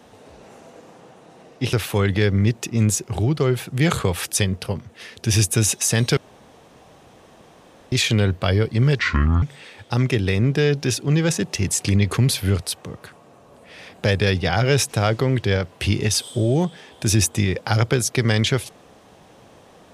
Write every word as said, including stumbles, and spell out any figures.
Ich folge mit ins Rudolf-Virchow-Zentrum. Das ist das Center for National Bioimaging am Gelände des Universitätsklinikums Würzburg. Bei der Jahrestagung der P S O, das ist die Arbeitsgemeinschaft